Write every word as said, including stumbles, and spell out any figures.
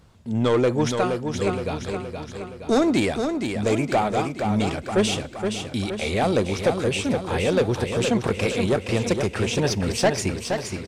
No le gusta, no le gusta Lady Gaga. Gaga. Un día, un día, Lady Gaga mira a Christian y ella le gusta Christian. A ella le gusta Christian porque ella piensa que Christian es muy sexy.